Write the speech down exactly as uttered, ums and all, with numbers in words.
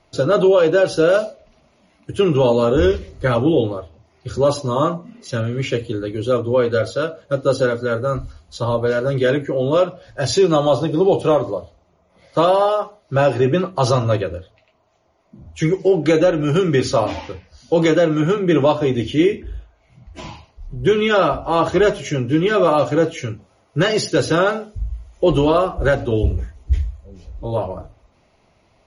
Nə dua edərsə, bütün duaları qəbul olunar. İxlasla, səmimi şəkildə gözəl dua edərsə, hətta sələflərdən, sahabələrdən gəlib ki, onlar əsir namazını qılıb oturardılar. Ta məğribin azanına qədər. Çünki o qədər mühüm bir saatdır. O qədər mühüm bir vaxt idi ki, dünya, axirət üçün, dünya və axirət üçün nə istəsən, o dua rədd olunmur. Allah'a.